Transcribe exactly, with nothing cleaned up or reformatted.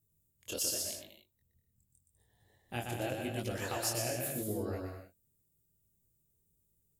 Just saying. After that, we had another house ad for